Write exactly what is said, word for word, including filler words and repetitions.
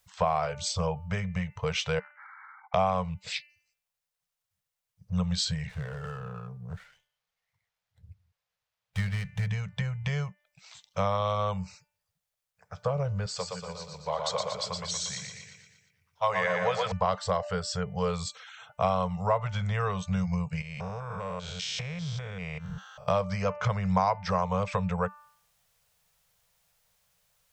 five. So big, big push there. Um, let me see here. Do, do, do, do, do, do. Um, I thought I missed something, something in the box office. Let me see. Oh, yeah, oh, yeah, it wasn't box office. It was um, Robert De Niro's new movie of the upcoming mob drama from director